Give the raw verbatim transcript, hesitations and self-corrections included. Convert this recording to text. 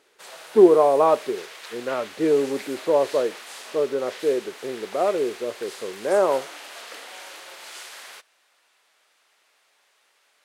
threw it all out there. And now dealing with this. So I was like, so then I said the thing about it is, I said, so now